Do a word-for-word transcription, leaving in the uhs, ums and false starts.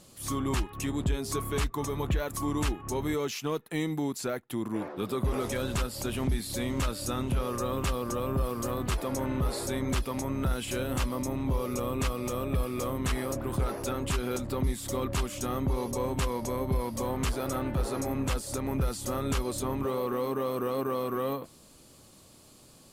سلود کی بود جنس فیکو به ما کرد فرو بابی آشنات این بود سک تو رو دوتا کلا کج دستشون بیستیم بستن جا را را را را را دوتامون مستیم دوتامون نشه هممون بالا لا لا لا لا میاد رو خطم چهل تا میسکال پشتم بابا بابا بابا میزنن پسمون دستمون دستمن لباسام را را را را را را